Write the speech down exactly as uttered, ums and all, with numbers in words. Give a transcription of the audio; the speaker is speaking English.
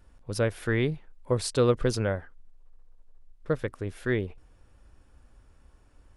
Was I free or still a prisoner? Perfectly free.